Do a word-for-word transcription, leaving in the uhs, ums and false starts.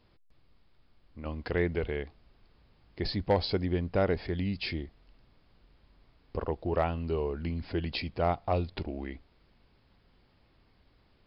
Non credere che si possa diventare felici procurando l'infelicità altrui.